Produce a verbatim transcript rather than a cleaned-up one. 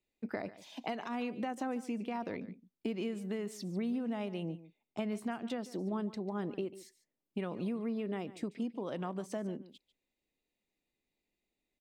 Okay. And I, that's how I see the gathering. It is this reuniting, and it's not just one to one. It's, you know, you reunite two people and all of a sudden